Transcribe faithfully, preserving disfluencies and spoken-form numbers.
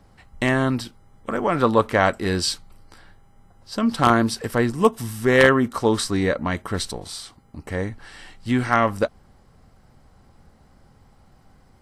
And what I wanted to look at is sometimes if I look very closely at my crystals, okay, you have the